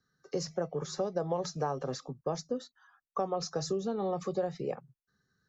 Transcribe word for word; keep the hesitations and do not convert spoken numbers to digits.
És precursor de molts d'altres compostos com els que s'usen en la fotografia.